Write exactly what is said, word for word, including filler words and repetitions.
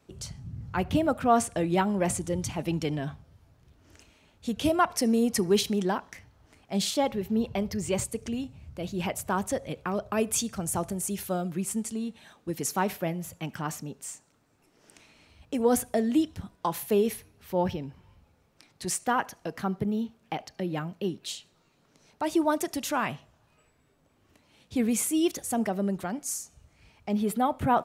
I came across a young resident having dinner. He came up to me to wish me luck and shared with me enthusiastically that he had started an I T consultancy firm recently with his five friends and classmates. It was a leap of faith for him to start a company at a young age, but he wanted to try. He received some government grants, and he's now proud